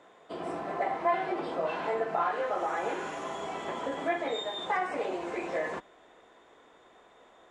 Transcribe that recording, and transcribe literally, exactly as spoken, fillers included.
With the head of an eagle and the body of a lion, the griffin is a fascinating creature.